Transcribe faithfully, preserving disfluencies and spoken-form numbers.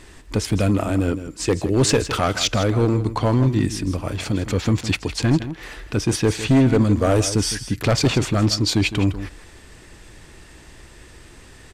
dass wir dann eine sehr große Ertragssteigerung bekommen, die ist im Bereich von etwa fünfzig Prozent. Das ist sehr viel, wenn man weiß, dass die klassische Pflanzenzüchtung